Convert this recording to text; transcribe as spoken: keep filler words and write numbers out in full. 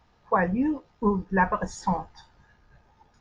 Poilue ou glabrescente.